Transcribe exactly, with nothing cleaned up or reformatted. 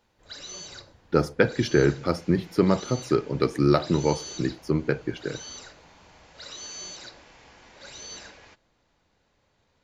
Das Bettgestell passt nicht zur Matratze und das Lattenrost nicht zum Bettgestell.